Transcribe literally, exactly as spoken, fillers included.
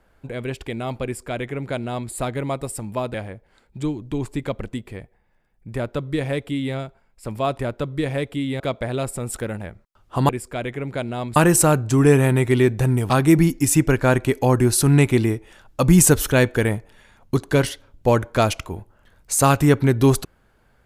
Mount Everest के नाम पर इस कार्यक्रम का नाम सागरमाता संवाद है, जो दोस्ती का प्रतीक है। ध्यातव्य है कि यह संवाद ध्यातव्य है कि यह का पहला संस्करण है। हमारे इस कार्यक्रम का नाम हमारे साथ जुड़े रहने के लिए धन्यवाद। आगे भी इसी प्रकार के ऑडियो सुनने के लिए अभी सब्सक्राइब करें उत्कर्ष पॉडकास्ट को, साथ ही अपने दोस्तों